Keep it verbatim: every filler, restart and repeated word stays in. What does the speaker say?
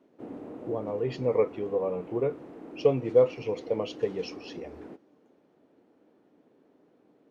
Quant a l'eix narratiu de la natura, són diversos els temes que hi associem.